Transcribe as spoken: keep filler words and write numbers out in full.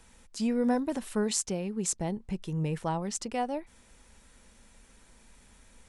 Do you remember the first day we spent picking mayflowers together?